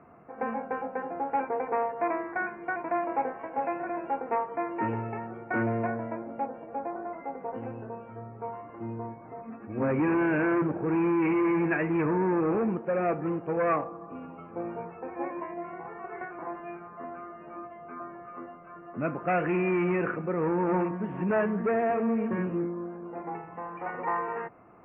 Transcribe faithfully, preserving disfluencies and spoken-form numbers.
ويا اخرين عليهم تراب من طوا ما بقى غير خبرهم في الزمان داوي